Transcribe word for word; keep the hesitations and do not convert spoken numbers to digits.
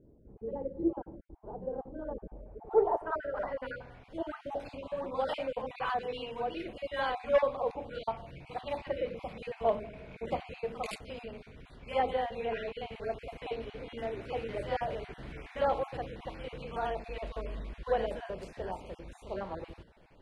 لذلك عبد الرحمن كل أسرار الوحي يحسنون وغيرهم العاديين وبإذن الله يوم أو بكرة رح نحتفل بتحريرهم وتحرير فلسطين. يا جاني العينين والكفين إن الكيد دائم لا غرفة التحرير ما يحيطهم ولا باب السلام. السلام عليكم.